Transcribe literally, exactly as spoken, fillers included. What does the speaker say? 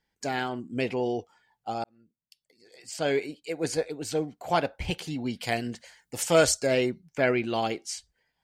down, middle. Um, so it, it was a, it was a quite a picky weekend. The first day very light,